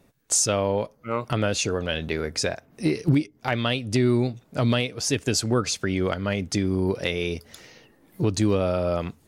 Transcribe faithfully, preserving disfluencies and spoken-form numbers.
So no. I'm not sure what I'm going to do exactly. We, I might do, I might, if this works for you, I might do a, we'll do a,